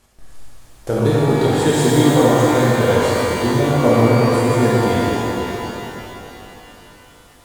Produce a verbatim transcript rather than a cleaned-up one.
També protecció civil del nostre interès, una per una qüestió científica.